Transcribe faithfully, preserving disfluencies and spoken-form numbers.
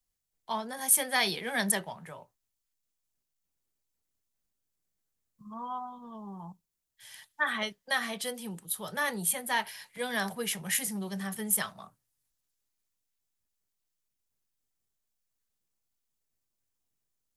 哦，那他现在也仍然在广州。哦，那还那还真挺不错。那你现在仍然会什么事情都跟他分享吗？